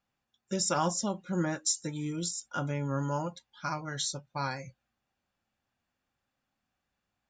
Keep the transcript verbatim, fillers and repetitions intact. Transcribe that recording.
This also permits the use of a remote power supply.